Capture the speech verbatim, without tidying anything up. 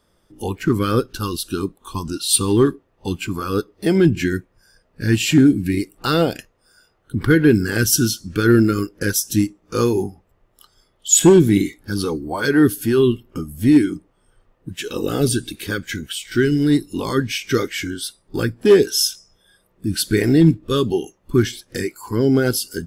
ultraviolet telescope called the Solar Ultraviolet Imager S U V I, compared to NASA's better-known S D O. S U V I has a wider field of view, which allows it to capture extremely large structures like this. The expanding bubble pushed a coronal mass